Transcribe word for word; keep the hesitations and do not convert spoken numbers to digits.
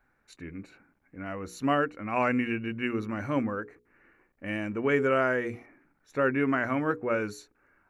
student, and I was smart, and all I needed to do was my homework. And the way that I started doing my homework was